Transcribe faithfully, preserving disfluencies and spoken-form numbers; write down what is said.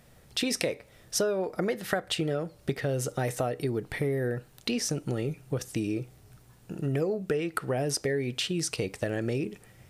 Cheesecake. So I made the Frappuccino because I thought it would pair decently with the no-bake raspberry cheesecake that I made.